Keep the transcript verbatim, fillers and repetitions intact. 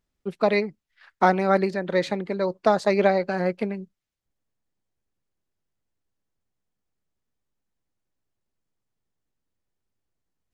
करे आने वाली जनरेशन के लिए उतना सही रहेगा, है कि नहीं?